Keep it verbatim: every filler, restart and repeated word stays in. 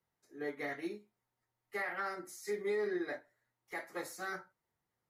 Le Gary, quarante-six mille quatre cents